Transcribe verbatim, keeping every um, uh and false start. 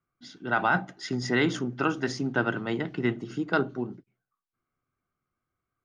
gravat s'insereix un tros de cinta vermella que identifica el punt.